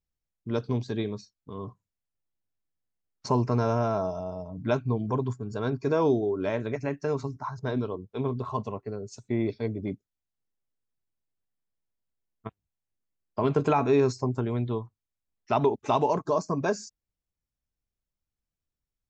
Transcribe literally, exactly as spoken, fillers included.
بلاتنوم ثري مثلا، اه. وصلت انا بقى بلاتنوم برضه من زمان كده، ورجعت لعبت تاني، وصلت حاجه اسمها ايميرالد. ايميرالد خضرا كده، لسه في حاجه جديده. طب انت بتلعب ايه يا اسطى انت اليومين دول؟ بتلعبوا بتلعبوا ارك اصلا بس؟